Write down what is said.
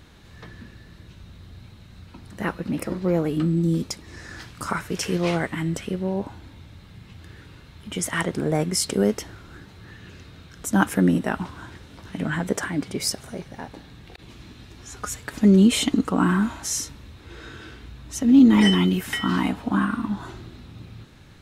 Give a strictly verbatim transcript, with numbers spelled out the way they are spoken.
That would make a really neat coffee table or end table. You just added legs to it. It's not for me though. I don't have the time to do stuff like that. This looks like Venetian glass. seventy-nine ninety-five, wow.